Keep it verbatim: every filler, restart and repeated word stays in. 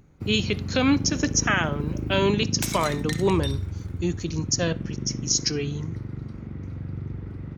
He had come to the town only to find a woman who could interpret his dream.